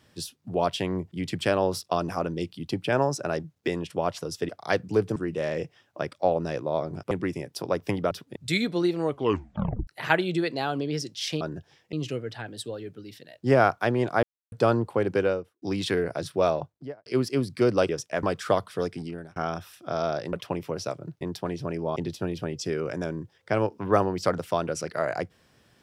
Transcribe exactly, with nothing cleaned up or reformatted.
just watching YouTube channels on how to make YouTube channels. And I binged watched those videos. I lived them every day, like all night long, and breathing it. So like thinking about it. Do you believe in work life? How do you do it now? And maybe has it changed, changed over time as well, your belief in it? Yeah. I mean, I've done quite a bit of leisure as well. Yeah. It was, it was good. Like I was at my truck for like a year and a half uh, in twenty-four seven in twenty twenty-one into twenty twenty-two. And then kind of around when we started the fund, I was like, all right, I